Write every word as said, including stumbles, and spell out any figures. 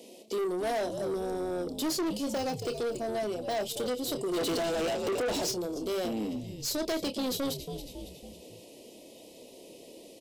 っていうのは、あの純粋に経済学的に考えれば人手不足の時代がやってくるはずなので、相対的にそう